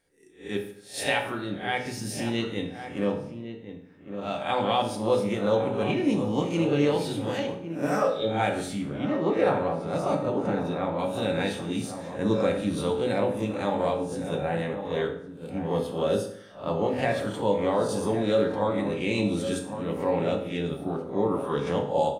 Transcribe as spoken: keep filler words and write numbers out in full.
if Stafford and practice has seen it, and you know, uh, Allen Robinson wasn't getting open, but he didn't even look anybody else's way. No, wide receiver. He didn't look at Allen Robinson. I saw a couple times that Allen Robinson had a nice release and looked like he was open. I don't think Allen Robinson's the dynamic player he once was. Uh, one catch for twelve yards. His only other target in the game was just you know throwing up at the end of the fourth quarter for a jump ball.